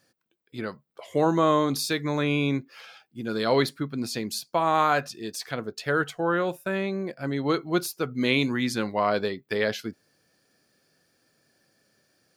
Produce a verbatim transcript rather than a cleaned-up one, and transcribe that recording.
you know, hormones, signaling, you know, they always poop in the same spot. It's kind of a territorial thing. I mean, what, what's the main reason why they, they actually